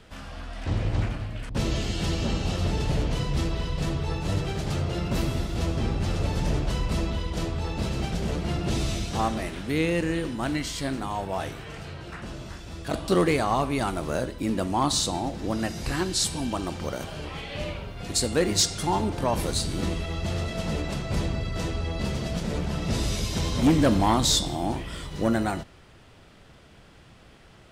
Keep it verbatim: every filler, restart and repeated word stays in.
ஆமென். வேறு மனுஷன் ஆவாய். கர்த்தருடைய ஆவியானவர் இந்த மாதம் உன்னை டிரான்ஸ்ஃபார்ம் பண்ண போகிறார். It's a very strong prophecy. இந்த மாதம் உன்னை நான்